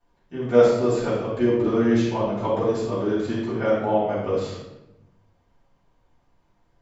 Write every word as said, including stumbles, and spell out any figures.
Investors have appeared bullish on the company's ability to add more members.